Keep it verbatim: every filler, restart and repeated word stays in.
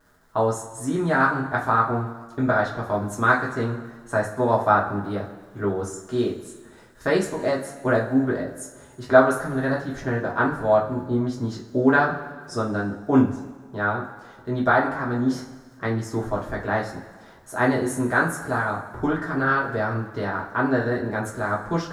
Aus sieben Jahren Erfahrung im Bereich Performance Marketing, das heißt, worauf warten wir? Los geht's. Facebook Ads oder Google Ads? Ich glaube, das kann man relativ schnell beantworten, nämlich nicht oder, sondern und. Ja? Denn die beiden kann man nicht eigentlich sofort vergleichen. Das eine ist ein ganz klarer Pull-Kanal, während der andere ein ganz klarer Push-Kanal